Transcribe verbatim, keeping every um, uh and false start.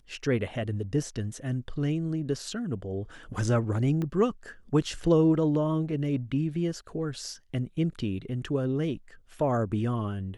Straight ahead in the distance and plainly discernible was a running brook, which flowed along in a devious course and emptied into a lake far beyond.